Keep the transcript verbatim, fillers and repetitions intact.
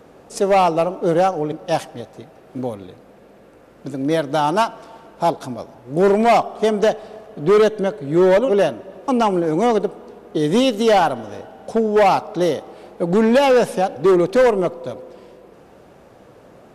Sivallarım örek olun ähmiyeti bolly. Bizim merdana halkymyz gurmak hem de döretmek ýoly bilen ondan bilen öňe gidip ezi diýarymyzy kuwwatly gülle we döwlete görmekde